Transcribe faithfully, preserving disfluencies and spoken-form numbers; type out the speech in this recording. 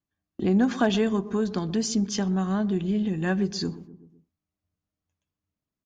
Les naufragés reposent dans deux cimetières marins de l'île Lavezzo.